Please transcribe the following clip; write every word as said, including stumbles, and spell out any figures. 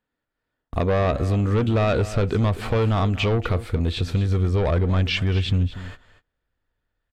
Aber so ein Riddler ist halt immer voll nah am Joker, finde ich. Das finde ich sowieso allgemein schwierig, einen